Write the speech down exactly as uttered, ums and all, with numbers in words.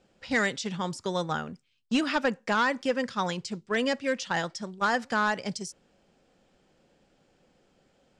parent should homeschool alone. You have a God-given calling to bring up your child to love God and to